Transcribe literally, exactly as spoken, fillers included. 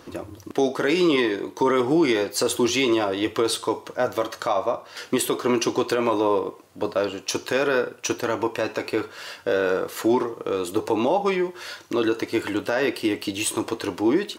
По Україні коригує це служіння єпископ Едвард Кава. Місто Кременчук отримало бодай чотири, чотири або п'ять таких фур з допомогою, ну, для таких людей, які, які дійсно потребують.